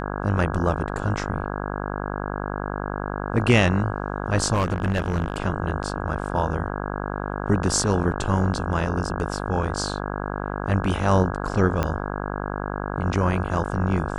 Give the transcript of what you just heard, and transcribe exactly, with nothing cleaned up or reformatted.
and my beloved country. Again, I saw the benevolent countenance of my father, heard the silver tones of my Elizabeth's voice, and beheld Clerval, enjoying health and youth,